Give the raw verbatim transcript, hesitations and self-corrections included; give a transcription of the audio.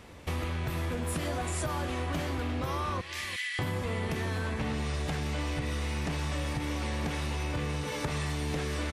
until I saw you in the morning.